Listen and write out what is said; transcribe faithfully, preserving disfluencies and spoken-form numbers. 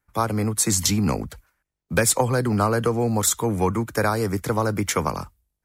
pár minut si zdřímnout, bez ohledu na ledovou mořskou vodu, která je vytrvale bičovala.